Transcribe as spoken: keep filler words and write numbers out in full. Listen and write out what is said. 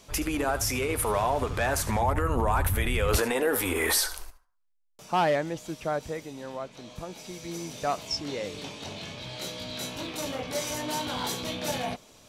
T V dot C A for all the best modern rock videos and interviews. Hi, I'm Mister Triteg and you're watching Punk T V dot C A.